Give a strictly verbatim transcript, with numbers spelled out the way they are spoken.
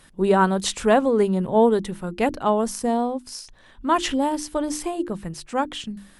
We are not traveling in order to forget ourselves, much less for the sake of instruction.